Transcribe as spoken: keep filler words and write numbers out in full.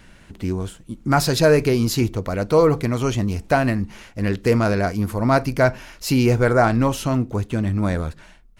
Más allá de que, insisto, para todos los que nos oyen y están en, en el tema de la informática, sí, es verdad, no son cuestiones nuevas.